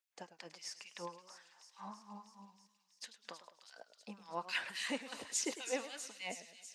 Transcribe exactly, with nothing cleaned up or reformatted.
だったですけど、ああ、ちょっと今わからない。また調べますね。